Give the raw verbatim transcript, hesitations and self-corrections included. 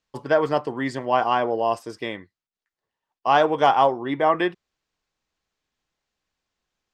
but that was not the reason why Iowa lost this game. Iowa got out-rebounded.